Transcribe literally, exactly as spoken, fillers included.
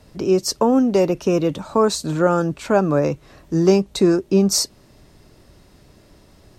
its own dedicated horse-drawn tramway linked to Ince